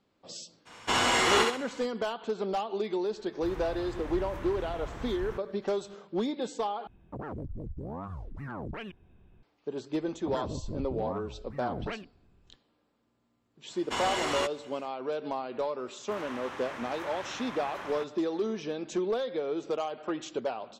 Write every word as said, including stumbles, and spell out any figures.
But we understand baptism not legalistically, that is, that we don't do it out of fear, but because we decide that is given to us in the waters of baptism. You see, the problem was, when I read my daughter's sermon note that night, all she got was the allusion to Legos that I preached about.